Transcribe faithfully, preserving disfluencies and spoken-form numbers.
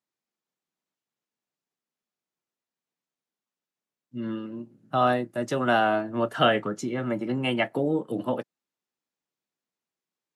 Ừm, thôi, nói chung là một thời của chị em mình thì cứ nghe nhạc cũ ủng hộ